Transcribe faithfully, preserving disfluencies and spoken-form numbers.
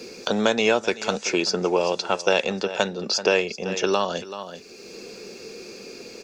and many other countries in the world have their Independence Day in July.